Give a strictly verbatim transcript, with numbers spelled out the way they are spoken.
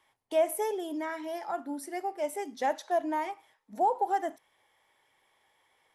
कैसे लेना है और दूसरे को कैसे जज करना है, वो बहुत अच्छा